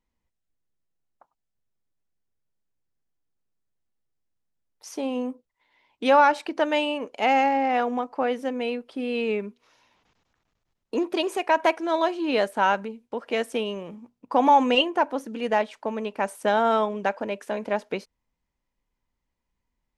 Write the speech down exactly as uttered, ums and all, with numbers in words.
Sim. E eu acho que também é uma coisa meio que intrínseca à tecnologia, sabe? Porque assim, como aumenta a possibilidade de comunicação, da conexão entre as pessoas.